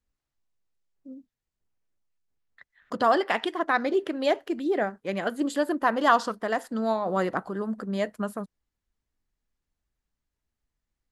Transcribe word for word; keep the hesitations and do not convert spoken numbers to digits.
كنت هقول لك اكيد هتعملي كميات كبيره، يعني قصدي مش لازم تعملي عشرة آلاف نوع ويبقى كلهم كميات مثلا.